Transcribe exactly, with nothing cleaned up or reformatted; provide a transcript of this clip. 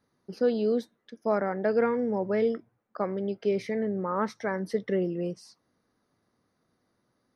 Also used for underground mobile communication and mass transit railways.